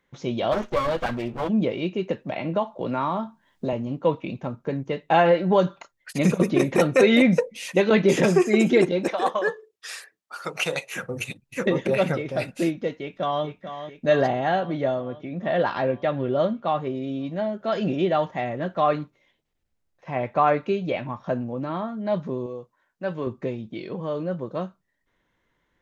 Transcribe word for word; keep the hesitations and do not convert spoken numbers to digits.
xì dở hết trơn á, tại vì vốn dĩ cái kịch bản gốc của nó là những câu chuyện thần kinh trên à, quên những câu chuyện thần tiên những câu chuyện thần tiên cho trẻ con. Ok ok những ok câu chuyện ok thần tiên cho trẻ con, nên là bây giờ mà chuyển thể lại rồi cho người lớn coi thì nó có ý nghĩa gì đâu, thà nó coi thà coi cái dạng hoạt hình của nó nó vừa nó vừa kỳ diệu hơn, nó vừa có